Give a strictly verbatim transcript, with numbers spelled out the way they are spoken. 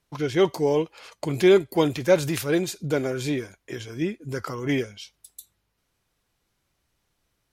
Sucres i alcohol contenen quantitats diferents d'energia, és a dir, de calories.